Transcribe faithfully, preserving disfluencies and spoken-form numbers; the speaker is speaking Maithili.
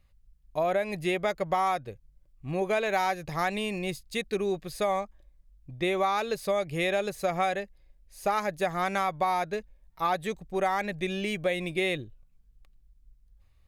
औरंगजेबक बाद, मुगल राजधानी निश्चित रूपसँ देवालसँ घेरल सहर शाहजहाँनाबाद आजुक पुरान दिल्ली बनि गेल।